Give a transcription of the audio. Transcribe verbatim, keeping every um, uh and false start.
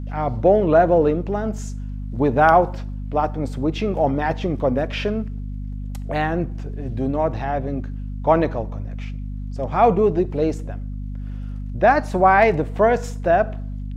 uh, bone level implants without platinum switching or matching connection and do not having conical connection. So how do they place them? That's why the first step